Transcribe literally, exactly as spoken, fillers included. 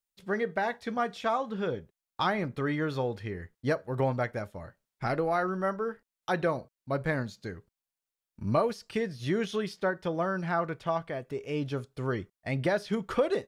Let's bring it back to my childhood. I am three years old here. Yep, we're going back that far. How do I remember? I don't. My parents do. Most kids usually start to learn how to talk at the age of three. And guess who couldn't?